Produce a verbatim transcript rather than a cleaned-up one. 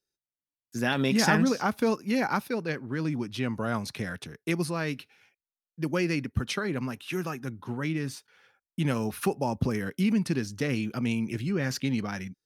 Does that make Yeah, I really sense? I felt yeah, I felt that really with Jim Brown's character. It was like the way they d portrayed him, like, "You're, like, the greatest, you know, football player," even to this day, I mean, if you ask anybody